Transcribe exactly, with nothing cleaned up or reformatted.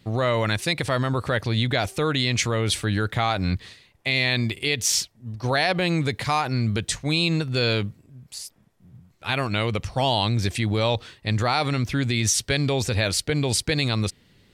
row. And I think if I remember correctly, you've got thirty inch rows for your cotton. And it's grabbing the cotton between the, I don't know, the prongs, if you will, and driving them through these spindles that have spindles spinning on the